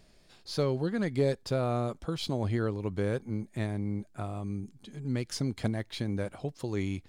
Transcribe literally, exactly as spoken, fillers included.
So we're going to get uh, personal here a little bit and, and um, make some connection that hopefully